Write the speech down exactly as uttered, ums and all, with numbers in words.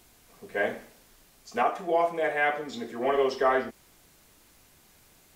Okay? It's not too often that happens, and if you're one of those guys